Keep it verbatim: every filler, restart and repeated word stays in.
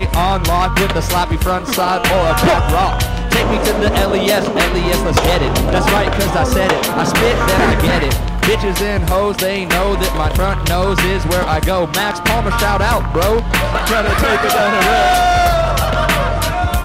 On lock with the slappy front side or a punk rock. Take me to the L E S, L E S, let's get it. That's right, cause I said it. I spit, then I get it. Bitches and hoes, they know that my front nose is where I go. Max Palmer, shout out, bro. I'm trying to take it down the road.